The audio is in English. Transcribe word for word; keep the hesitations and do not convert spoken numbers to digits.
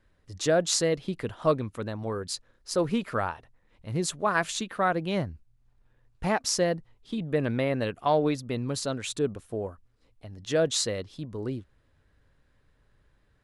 The judge said he could hug him for them words, so he cried, and his wife, she cried again. Pap said he'd been a man that had always been misunderstood before, and the judge said he believed.